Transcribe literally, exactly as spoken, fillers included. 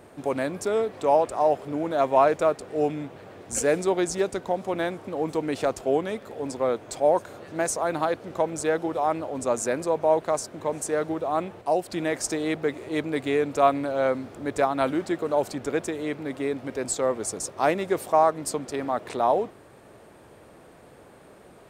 Komponente, dort auch nun erweitert um sensorisierte Komponenten und um Mechatronik. Unsere Torque-Messeinheiten kommen sehr gut an, unser Sensorbaukasten kommt sehr gut an. Auf die nächste Ebene gehend dann äh, mit der Analytik und auf die dritte Ebene gehend mit den Services. Einige Fragen zum Thema Cloud.